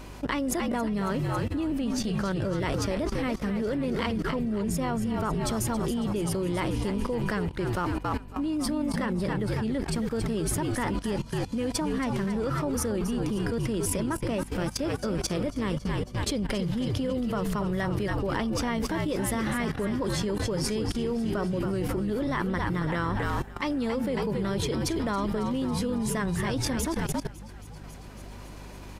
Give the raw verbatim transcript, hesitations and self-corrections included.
Anh rất đau nhói, nhưng vì chỉ còn ở lại trái đất hai tháng nữa nên anh không muốn gieo hy vọng cho Song Y để rồi lại khiến cô càng tuyệt vọng. Min Jun cảm nhận được khí lực trong cơ thể sắp cạn kiệt. Nếu trong hai tháng nữa không rời đi thì cơ thể sẽ mắc kẹt và chết ở trái đất này. Chuyển cảnh Hee Kyung vào phòng làm việc của anh trai, phát hiện ra hai cuốn hộ chiếu của Jae Kyung và một người phụ nữ lạ mặt nào đó. Anh nhớ về cuộc nói chuyện trước đó với Min Jun rằng hãy chăm sóc